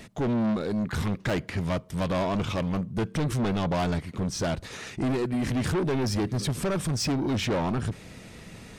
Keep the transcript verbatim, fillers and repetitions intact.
kom en gaan kyk wat, wat daar aangaan, want dit klink vir my na baie lekker konsert. En die, die groot ding is, jy het net so ver van sewe oseane